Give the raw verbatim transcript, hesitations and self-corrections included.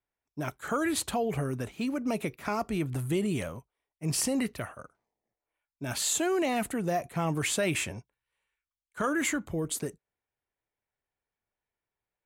Now, Curtis told her that he would make a copy of the video and send it to her. Now, soon after that conversation, Curtis reports that